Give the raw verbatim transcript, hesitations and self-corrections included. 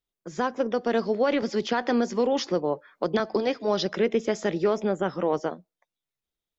Заклик до переговорів звучатиме зворушливо, однак у них може критися серйозна загроза.